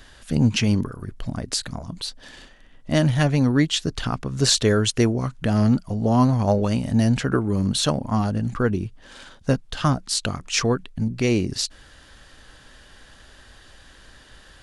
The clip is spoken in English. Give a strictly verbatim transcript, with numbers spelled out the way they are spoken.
"Nothing, Chamber," replied Scollops. And having reached the top of the stairs, they walked down a long hallway and entered a room so odd and pretty that Tot stopped short and gazed.